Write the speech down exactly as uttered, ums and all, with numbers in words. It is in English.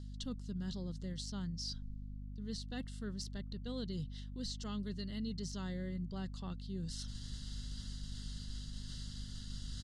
took the mettle of their sons. The respect for respectability was stronger than any desire in Black Hawk youth.